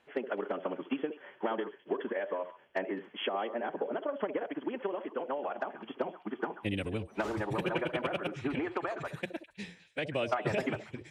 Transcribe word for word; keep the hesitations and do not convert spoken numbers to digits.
think I would have found someone who's decent, grounded, works his ass off, and is shy and affable. And that's what I was trying to get at, because we in Philadelphia don't know a lot about him. We just don't. We just don't. And you never will. No, we never will. Now we got Sam Bradford, who's me is so bad. Right? Thank you, Buzz. All right, yeah, thank you, man.